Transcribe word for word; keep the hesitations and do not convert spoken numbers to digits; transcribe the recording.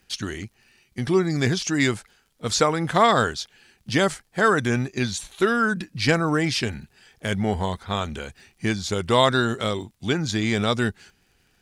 history, including the history of, of selling cars. Jeff Harridan is third generation at Mohawk Honda. His uh, daughter, uh, Lindsay, and other